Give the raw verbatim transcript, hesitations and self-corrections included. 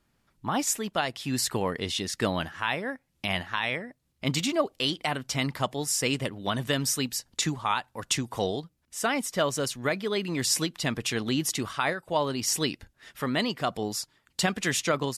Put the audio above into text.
My sleep I Q score is just going higher and higher. And did you know eight out of ten couples say that one of them sleeps too hot or too cold? Science tells us regulating your sleep temperature leads to higher quality sleep. For many couples, temperature struggles